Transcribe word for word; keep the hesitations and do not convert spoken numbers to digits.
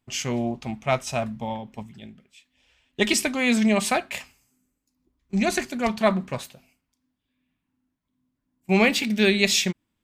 skończył tą pracę, bo powinien być. Jaki z tego jest wniosek? Wniosek tego autora był prosty. W momencie, gdy jest się